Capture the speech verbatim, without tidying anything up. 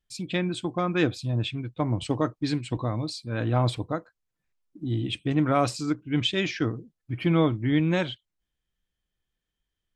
kendi sokağında yapsın. Yani şimdi tamam, sokak bizim sokağımız, e, yan sokak. E, işte benim rahatsızlık duyduğum şey şu. Bütün o düğünler